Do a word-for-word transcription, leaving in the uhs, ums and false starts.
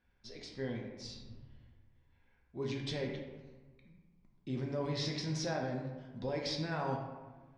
experience. Would you take, even though he's six and seven, Blake Snell